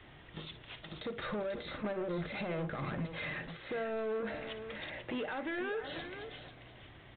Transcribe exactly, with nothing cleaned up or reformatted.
to put my little tag on. So the other